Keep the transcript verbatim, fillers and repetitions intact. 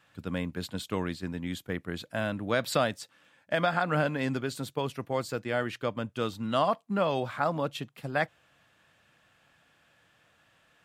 at the main business stories in the newspapers and websites. Emma Hanrahan in the Business Post reports that the Irish government does not know how much it collects